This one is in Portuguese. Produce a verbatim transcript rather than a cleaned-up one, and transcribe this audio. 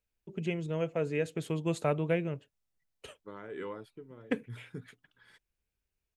o que o James Gunn vai fazer as pessoas gostar do Gargantua. Vai, eu acho que vai.